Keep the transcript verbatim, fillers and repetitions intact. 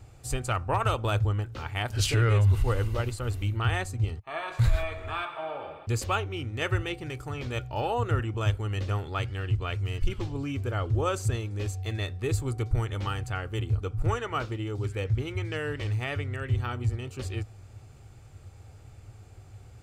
Since I brought up black women, I have to That's say true. this before everybody starts beating my ass again. Hashtag not all. Despite me never making the claim that all nerdy black women don't like nerdy black men, people believe that I was saying this and that this was the point of my entire video. The point of my video was that being a nerd and having nerdy hobbies and interests is